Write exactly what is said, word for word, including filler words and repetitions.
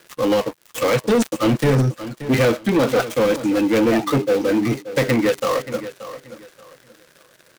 a lot of choices until we have too much of choice, and then we're a little crippled and we second guess ourselves.